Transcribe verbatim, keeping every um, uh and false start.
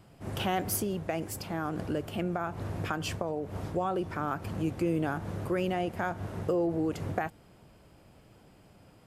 Campsie, Bankstown, Lakemba, Punchbowl, Wiley Park, Yagoona, Greenacre, Earlwood, Bath.